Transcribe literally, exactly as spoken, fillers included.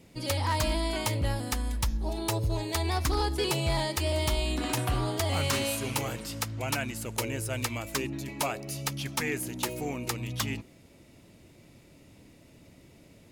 Je aenda umufuna na futi again Abisi umwati wananisokoneza ni mafeti pati chipeze chifundo ni chini